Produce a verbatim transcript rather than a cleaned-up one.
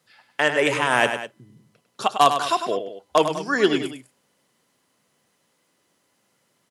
and they had a couple of really